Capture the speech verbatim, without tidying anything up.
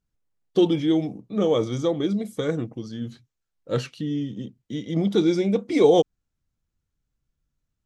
Todo dia, um... não, às vezes é o mesmo inferno, inclusive. Acho que. E, e- e muitas vezes ainda pior.